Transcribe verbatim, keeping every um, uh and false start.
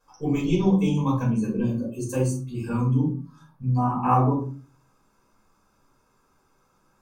O menino em uma camisa branca está espirrando na água